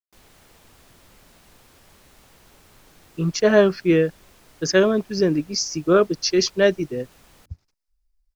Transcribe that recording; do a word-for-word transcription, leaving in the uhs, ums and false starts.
این چه حرفیه؟ پسر من تو زندگیش سیگار به چشم ندیده.